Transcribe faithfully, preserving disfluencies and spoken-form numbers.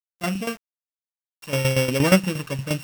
tanto, so, lo bueno es que se compensa.